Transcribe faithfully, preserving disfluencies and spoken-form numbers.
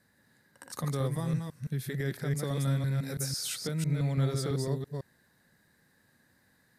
Es kommt darauf an, wie viel Geld kannst du online in Ads spenden, ohne dass du überhaupt